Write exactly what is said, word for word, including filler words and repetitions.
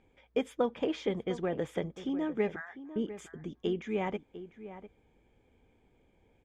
Its location is where the Cetina River meets the Adriatic